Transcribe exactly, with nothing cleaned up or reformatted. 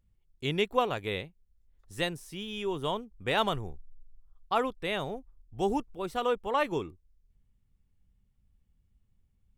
এনেকুৱা লাগে যেন চি ই অ’জন বেয়া মানুহ আৰু তেওঁ বহুত পইচা লৈ পলাই গ'ল।